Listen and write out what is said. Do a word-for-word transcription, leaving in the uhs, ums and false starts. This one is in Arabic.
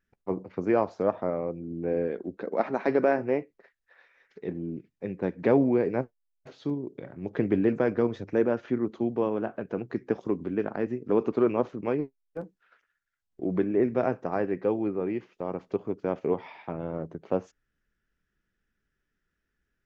ف- فظيعة بصراحة ال- وك- وأحلى حاجة بقى هناك ال... أنت الجو نفسه، يعني ممكن بالليل بقى الجو مش هتلاقي بقى فيه رطوبة، ولا أنت ممكن تخرج بالليل عادي لو أنت طول النهار في المية، وبالليل بقى أنت عادي الجو ظريف، تعرف تخرج، تعرف تروح آه، تتفسح.